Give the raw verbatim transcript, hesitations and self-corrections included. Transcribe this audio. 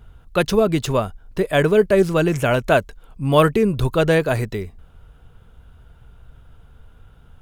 कछवा गिछवा ते ॲडव्हर्टाइजवाले जाळतात मॉर्टिन धोकादायक आहे ते.